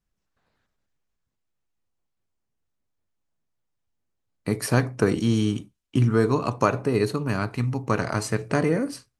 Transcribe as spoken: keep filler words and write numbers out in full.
Exacto, y, y luego aparte de eso me daba tiempo para hacer tareas